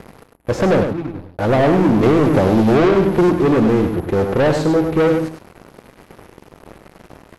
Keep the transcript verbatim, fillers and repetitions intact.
Pensamento. Ela alimenta um outro elemento, que é o próximo, que é